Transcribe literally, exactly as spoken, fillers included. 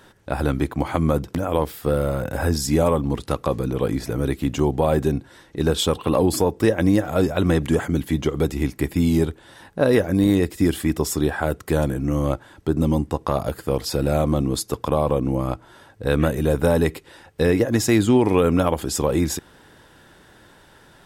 أهلا بك محمد. نعرف هالزيارة المرتقبة للرئيس الأمريكي جو بايدن إلى الشرق الأوسط يعني على ما يبدو يحمل في جعبته الكثير، يعني كثير في تصريحات كان إنه بدنا منطقة أكثر سلاما واستقرارا وما إلى ذلك. يعني سيزور نعرف إسرائيل